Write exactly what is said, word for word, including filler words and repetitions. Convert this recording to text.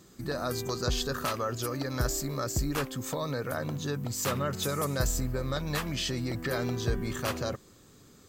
از گذشته خبر جای نسیم مسیر طوفان رنج بی ثمر، چرا نصیب من نمیشه یک گنج بی خطر؟